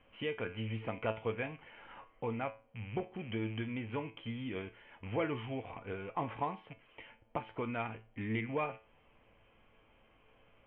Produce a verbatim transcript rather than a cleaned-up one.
siècle, dix-huit cent quatre-vingts, on a beaucoup de, de maisons qui euh, voient le jour euh, en France parce qu'on a les lois